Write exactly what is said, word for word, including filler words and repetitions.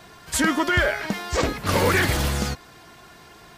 ちゅうことや。攻略。